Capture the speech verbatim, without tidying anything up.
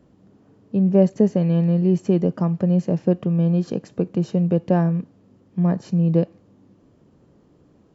investors and analysts say the company's effort to manage expectation better are much needed